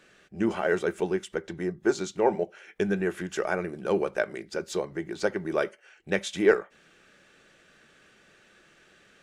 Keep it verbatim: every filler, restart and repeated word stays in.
New hires, I fully expect to be in business normal in the near future. I don't even know what that means. That's so ambiguous. That could be like next year.